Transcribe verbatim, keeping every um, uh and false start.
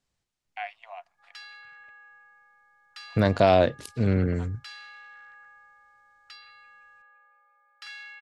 あ、いいわ、と思って。なんか、うん。